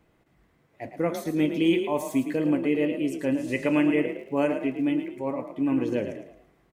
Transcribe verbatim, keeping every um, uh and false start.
Approximately of fecal material is recommended per treatment for optimum result.